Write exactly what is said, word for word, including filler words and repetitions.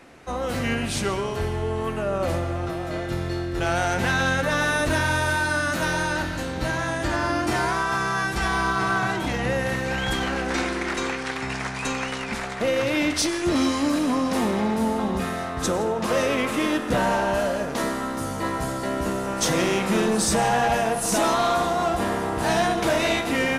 on your shoulder. Na na na na na na na na na, yeah. Hey Jude, don't make it die. Take a sad song and make it